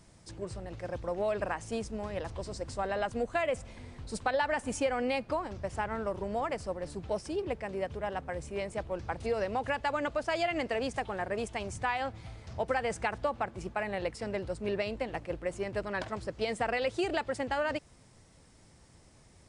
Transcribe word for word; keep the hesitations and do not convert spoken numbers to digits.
Discurso en el que reprobó el racismo y el acoso sexual a las mujeres. Sus palabras hicieron eco, empezaron los rumores sobre su posible candidatura a la presidencia por el Partido Demócrata. Bueno, pues ayer en entrevista con la revista InStyle, Oprah descartó participar en la elección del dos mil veinte, en la que el presidente Donald Trump se piensa reelegir. La presentadora dijo